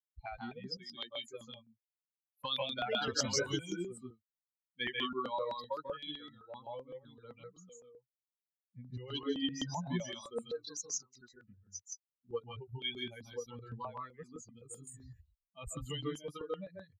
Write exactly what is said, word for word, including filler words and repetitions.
patio, so you might get some fun background noises of neighbor dogs barking or lawn mowing or whatever. So enjoy the ambiance of it. Just listen to your neighbors. What hopefully is nice weather behind us. Listen to this. Us enjoying this weather every day.